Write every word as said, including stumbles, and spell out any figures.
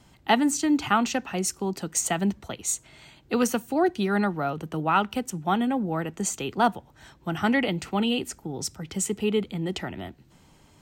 Evanston Township High School took seventh place. It was the fourth year in a row that the Wildcats won an award at the state level. one hundred twenty-eight schools participated in the tournament.